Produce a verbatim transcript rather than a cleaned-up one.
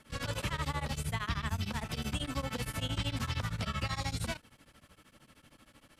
Maghaharap sa matinding hugasin. Tanggalan sa